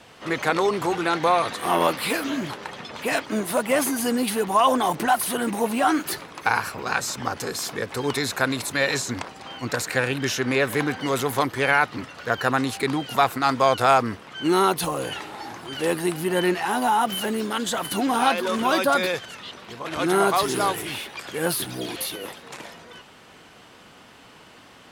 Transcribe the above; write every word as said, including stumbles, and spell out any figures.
Mit Kanonenkugeln an Bord. Aber Captain, Captain, vergessen Sie nicht, wir brauchen auch Platz für den Proviant. Ach was, Mattes. Wer tot ist, kann nichts mehr essen. Und das Karibische Meer wimmelt nur so von Piraten. Da kann man nicht genug Waffen an Bord haben. Na toll. Und wer kriegt wieder den Ärger ab, wenn die Mannschaft Hunger hat Hallo, und meutert? Leute. Wir wollen heute noch rauslaufen. Das Boot hier.